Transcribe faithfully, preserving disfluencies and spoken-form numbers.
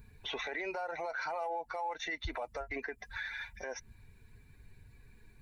suferind, dar la, ca orice echipă, atât încât